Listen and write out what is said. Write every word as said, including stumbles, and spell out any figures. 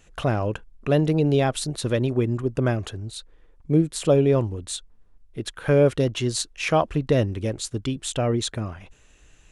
cloud, blending in the absence of any wind with the mountains, moved slowly onwards, its curved edges sharply denned against the deep starry sky.